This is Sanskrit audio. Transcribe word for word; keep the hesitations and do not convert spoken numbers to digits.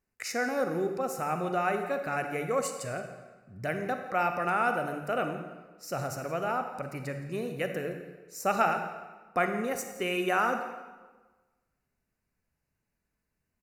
क्षणरूपसामुदायिककार्ययोश्च दण्डप्रापणादनन्तरं सः सर्वदा प्रतिजज्ञे यत् सः पण्यस्तेयाद्